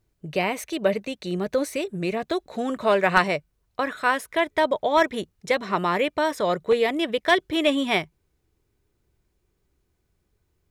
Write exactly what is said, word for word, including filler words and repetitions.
Gas की बढ़ती कीमतों से मेरा तो ख़ून खौल रहा है और ख़ासकर तब और भी जब हमारे पास और कोई अन्य विकल्प भी नहीं है।